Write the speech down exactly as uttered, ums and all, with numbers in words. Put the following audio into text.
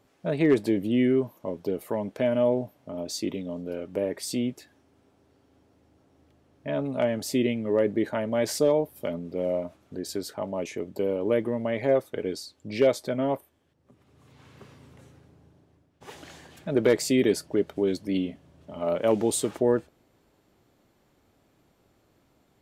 Uh, here's the view of the front panel, uh, sitting on the back seat. And I am sitting right behind myself, and uh, this is how much of the legroom I have. It is just enough. And the back seat is equipped with the uh, elbow support.